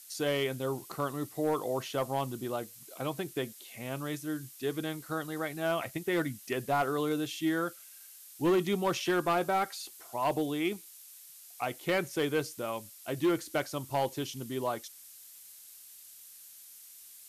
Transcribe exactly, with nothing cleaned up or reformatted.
say in their current report, or Chevron to be like, I don't think they can raise their dividend currently right now. I think they already did that earlier this year. Will they do more share buybacks? Probably. I can say this, though. I do expect some politician to be like,